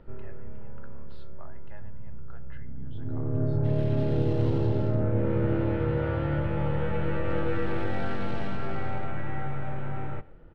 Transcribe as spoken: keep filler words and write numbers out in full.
Canadian Girls by Canadian country music artist.